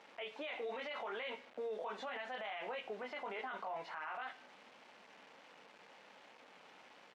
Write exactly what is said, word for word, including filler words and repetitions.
ไอ้เกี้ยกูไม่ใช่คนเล่นกูคนช่วยนักแสดงเว้ยกูไม่ใช่คนที่ทำกองช้าป่ะ